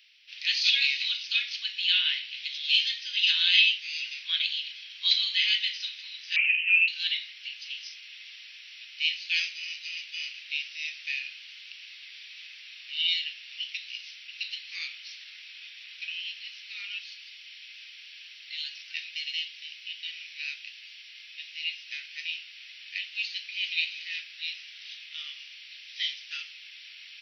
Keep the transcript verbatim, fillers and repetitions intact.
Because your food starts with the eye. If it's given to the eye, you will want to eat it. Although there have been some foods that are really good and they taste good. But this one, mm-hmm, this is better. And look at this. Look at the colors. Look at all these colors. They look amazing. You're going to love it. You see this stuff, honey? I wish the candy have this um, sense of